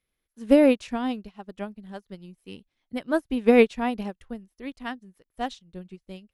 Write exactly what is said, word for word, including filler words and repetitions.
It's very trying to have a drunken husband, you see, and it must be very trying to have twins three times in succession, don't you think?